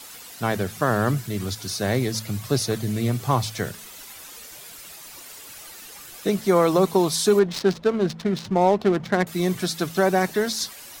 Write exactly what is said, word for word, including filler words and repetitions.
Neither firm, needless to say, is complicit in the imposture. Think your local sewage system is too small to attract the interest of threat actors?